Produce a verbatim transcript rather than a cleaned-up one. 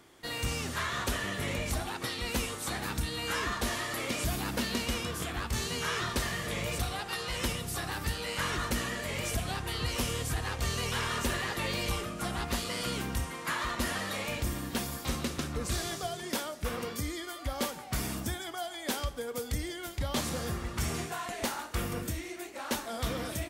Anybody out there believe in God? Anybody out there believe in God?